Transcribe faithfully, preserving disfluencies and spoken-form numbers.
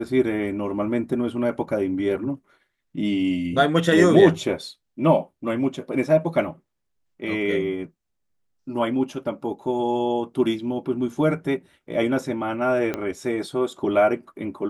Es decir, eh, normalmente no es una época de invierno No hay y, mucha y hay lluvia. muchas. No, no hay muchas. En esa época no. Ok. Eh, no hay mucho tampoco turismo pues muy fuerte. Eh, hay una semana de receso escolar en, en Colombia.